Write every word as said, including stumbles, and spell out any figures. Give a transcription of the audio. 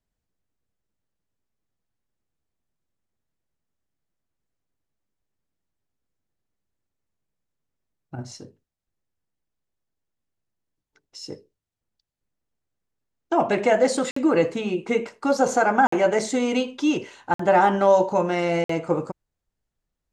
Eh sì, sì. No, perché adesso figurati che che cosa sarà mai? Adesso i ricchi andranno come, come-